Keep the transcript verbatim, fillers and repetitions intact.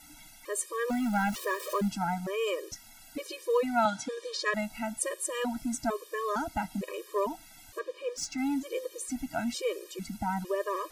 has finally arrived back on dry land. fifty-four-year-old Timothy Shattuck had set sail with his dog Bella back in April, but became stranded in the Pacific Ocean due to bad weather